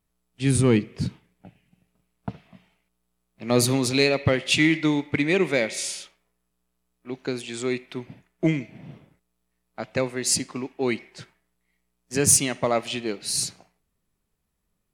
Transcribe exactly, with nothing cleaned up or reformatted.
dezoito. E nós vamos ler a partir do primeiro verso. Lucas dezoito, um, até o versículo oito. Diz assim a palavra de Deus.